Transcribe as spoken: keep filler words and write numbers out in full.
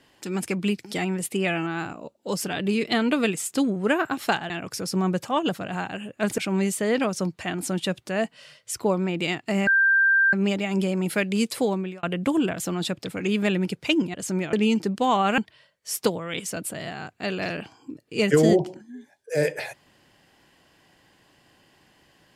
man ska blidka investerarna och sådär. Det är ju ändå väldigt stora affärer också som man betalar för det här. Alltså som vi säger då, som Penn som köpte Score Media, eh, Media and Gaming för, det är ju två miljarder dollar som de köpte för. Det är ju väldigt mycket pengar som gör. Det är ju inte bara story så att säga, eller er jo, tid. Eh,